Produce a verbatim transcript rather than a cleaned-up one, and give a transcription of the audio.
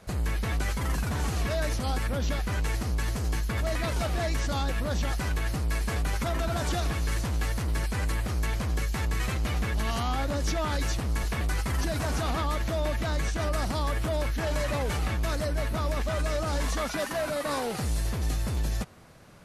Baseline pressure. We got the baseline pressure. Come on, let's go. Ah, that's right. She gets a hardcore gangster, a hardcore criminal. My lyric powerful, the lines are subliminal.